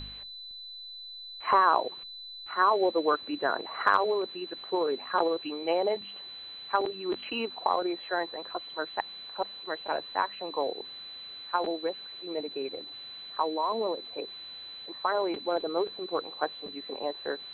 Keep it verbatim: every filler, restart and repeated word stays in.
How? How will the work be done? How will it be deployed? How will it be managed? How will you achieve quality assurance and customer, customer satisfaction goals? How will risks be mitigated? How long will it take? And finally, one of the most important questions you can answer